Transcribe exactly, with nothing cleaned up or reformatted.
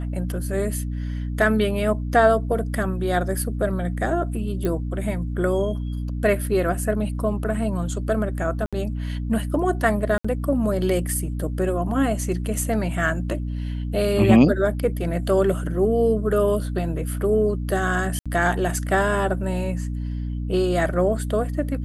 Entonces, también he optado por cambiar de supermercado y yo, por ejemplo, prefiero hacer mis compras en un supermercado también. No es como tan grande como el Éxito, pero vamos a decir que es semejante, eh, de Ujú. acuerdo a que tiene todos los rubros, vende frutas, ca- las carnes, eh, arroz, todo este tipo